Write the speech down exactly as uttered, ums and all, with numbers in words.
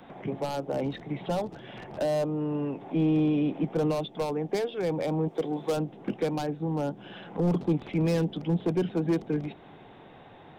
aprovada a inscrição um, e, e para nós, para o Alentejo, é, é muito relevante porque é mais uma, um reconhecimento de um saber fazer tradicional